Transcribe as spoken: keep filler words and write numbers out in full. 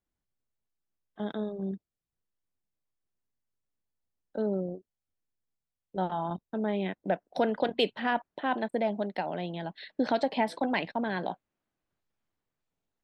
เออเออเออเหรอทำไมอ่ะแบบคนคนติดภาพภาพนักแสดงคนเก่าอะไรอย่างเงี้ยเหรอคือเขาจะแคสคนใหม่เข้ามาเหรอ